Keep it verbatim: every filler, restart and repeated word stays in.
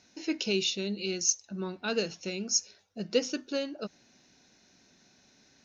Deification is, among other things, a discipline of